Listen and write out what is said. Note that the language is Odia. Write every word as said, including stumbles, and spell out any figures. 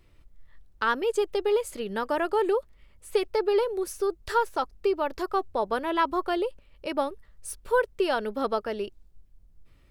ଆମେ ଯେତେବେଳେ ଶ୍ରୀନଗର ଗଲୁ, ସେତେବେଳେ ମୁଁ ଶୁଦ୍ଧ ଶକ୍ତିବର୍ଦ୍ଧକ ପବନ ଲାଭ କଲି ଏବଂ ସ୍ଫୁର୍ତ୍ତି ଅନୁଭବ କଲି।